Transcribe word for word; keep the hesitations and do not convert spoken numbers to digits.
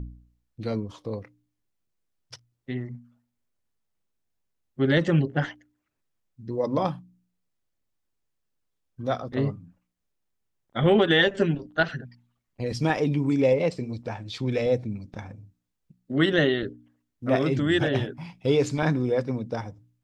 يلا اختار. إيه. الولايات المتحدة. دي والله. لا إيه. طبعا. أهو الولايات المتحدة. هي اسمها الولايات المتحدة مش ولايات المتحدة. ولايات. أنا لا قلت ال... ولايات. هي اسمها الولايات المتحدة.